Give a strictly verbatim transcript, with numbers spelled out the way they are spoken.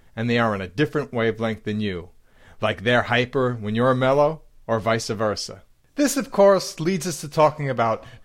and they are on a different wavelength than you, like they're hyper when you're mellow, or vice versa. This, of course, leads us to talking about